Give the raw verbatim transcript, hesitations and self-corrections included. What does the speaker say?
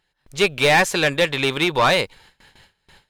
J gas cylinder delivery boy